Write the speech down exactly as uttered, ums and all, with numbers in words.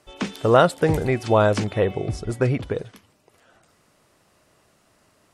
The last thing that needs wires and cables is the heat bed.